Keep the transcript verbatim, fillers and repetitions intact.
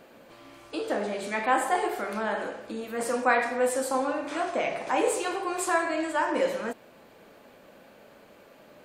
Então, gente, minha casa tá reformando e vai ser um quarto que vai ser só uma biblioteca. Aí sim eu vou começar a organizar mesmo.